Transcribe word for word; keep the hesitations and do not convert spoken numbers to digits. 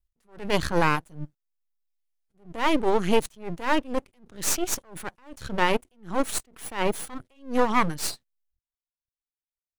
worden weggelaten. De Bijbel heeft hier duidelijk en precies over uitgeweid in hoofdstuk vijf van eerste Johannes.